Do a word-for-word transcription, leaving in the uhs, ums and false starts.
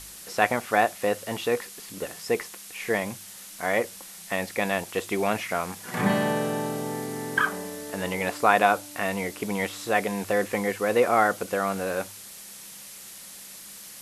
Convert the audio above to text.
second fret, fifth and sixth, the sixth string, alright? And it's gonna just do one strum. And then you're gonna slide up, and you're keeping your second and third fingers where they are, but they're on the